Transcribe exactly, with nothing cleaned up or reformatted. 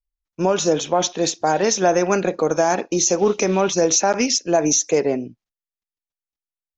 Molts dels vostres pares la deuen recordar i segur que molts dels avis la visqueren.